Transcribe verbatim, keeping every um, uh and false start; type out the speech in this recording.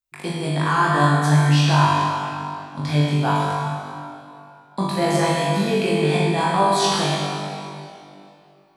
in den Adern seinen Stab und hält die Wache. Und wer seine gierigen Hände ausstreckt,